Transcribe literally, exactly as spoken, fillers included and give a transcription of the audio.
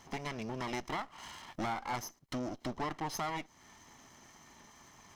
tenga ninguna letra, la, as, tu, tu cuerpo sabe